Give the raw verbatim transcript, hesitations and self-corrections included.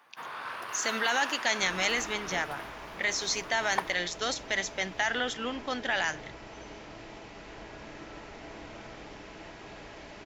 Semblava que Canyamel es venjava, ressuscitava entre els dos per espentar-los l'un contra l'altre.